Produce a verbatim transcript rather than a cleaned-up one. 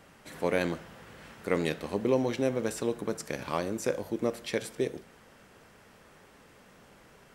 forem. Kromě toho bylo možné ve Veselokopecké hájence ochutnat čerstvě